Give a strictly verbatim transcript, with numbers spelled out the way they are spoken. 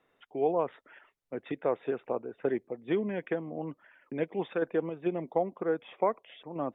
skolās vai citās iestādēs arī par dzīvniekiem un neklusēt, ja mēs zinām konkrētus faktus, runāt